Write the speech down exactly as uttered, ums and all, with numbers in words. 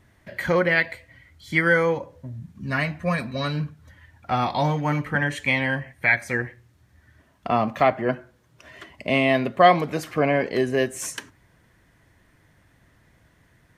Kodak Hero nine point one uh, all-in-one printer, scanner, faxer, um, copier. And the problem with this printer is it's